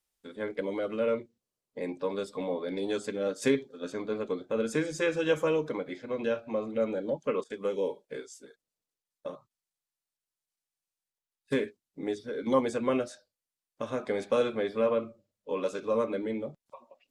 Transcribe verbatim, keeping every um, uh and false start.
decían que no me hablaran. Entonces, como de niño tenía, sí, relación tensa con mis padres. Sí, sí, sí, eso ya fue algo que me dijeron ya más grande, ¿no? Pero sí, luego, este, ah, sí, mis, eh, no, mis hermanas, ajá, que mis padres me aislaban o las aislaban de mí, ¿no?